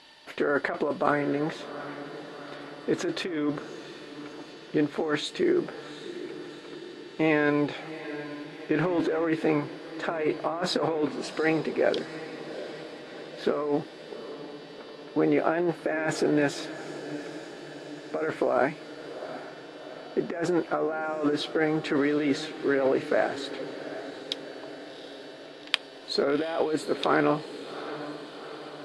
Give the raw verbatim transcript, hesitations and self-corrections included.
After a couple of bindings, it's a tube, enforced tube, and it holds everything tight, also holds the spring together. So when you unfasten this butterfly, it doesn't allow the spring to release really fast. So that was the final